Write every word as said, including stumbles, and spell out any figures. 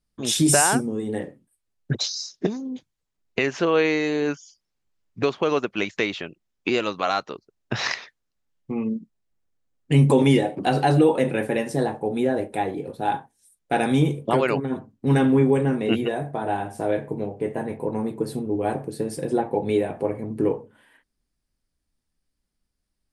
Mitad. muchísimo dinero. Eso es dos juegos de PlayStation y de los baratos. Mm, En comida, haz- hazlo en referencia a la comida de calle. O sea, para mí Ah, creo que bueno. una, una muy buena Ujú. medida para saber como qué tan económico es un lugar, pues es, es la comida. Por ejemplo,